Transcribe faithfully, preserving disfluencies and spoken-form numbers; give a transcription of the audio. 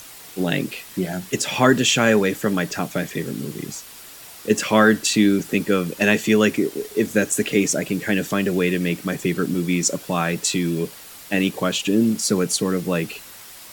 blank. Yeah. It's hard to shy away from my top five favorite movies. It's hard to think of, and I feel like if that's the case, I can kind of find a way to make my favorite movies apply to any question. So it's sort of like,